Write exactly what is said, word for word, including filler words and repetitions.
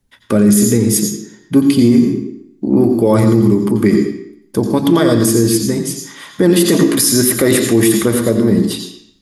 para a incidência do que ocorre no grupo B. Então, quanto maior essa incidência, menos tempo precisa ficar exposto para ficar doente.